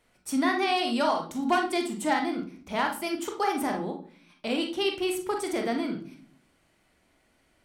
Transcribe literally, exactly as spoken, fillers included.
지난해에 이어 두 번째 주최하는 대학생 축구 행사로 에이케이피 스포츠재단은